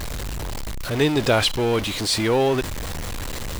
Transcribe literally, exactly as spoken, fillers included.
and in the dashboard you can see all the